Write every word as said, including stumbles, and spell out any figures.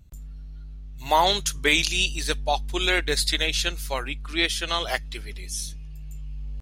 Mount Bailey is a popular destination for recreational activities.